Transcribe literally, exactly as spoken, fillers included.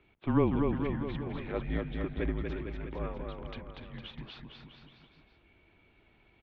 The road has been used for many, many, many miles.